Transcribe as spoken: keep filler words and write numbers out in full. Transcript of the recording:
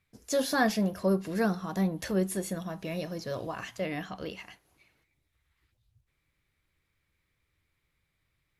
就算是你口语不是很好，但是你特别自信的话，别人也会觉得哇，这人好厉害。